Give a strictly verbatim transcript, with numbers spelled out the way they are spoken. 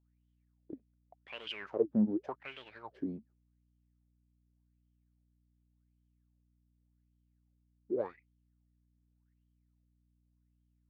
하루 종일 바로 공부 쭉 하려고 생각 중이에요. 네.